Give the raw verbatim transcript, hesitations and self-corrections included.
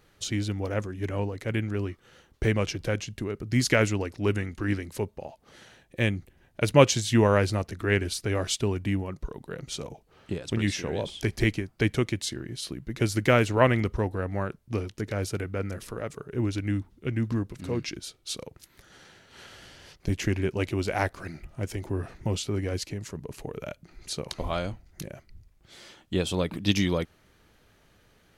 season, whatever, you know, like I didn't really pay much attention to it, but these guys are like living, breathing football. And as much as U R I is not the greatest, they are still a D one program. So yeah, when you show serious. up, they take it, they took it seriously because the guys running the program weren't the, the guys that had been there forever. It was a new, a new group of mm. coaches. So they treated it like it was Akron, I think, where most of the guys came from before that. So Ohio. Yeah. Yeah. So like, did you like